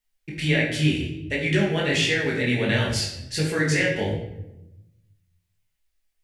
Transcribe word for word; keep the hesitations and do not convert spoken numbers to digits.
A P I key that you don't want to share with anyone else. So for example,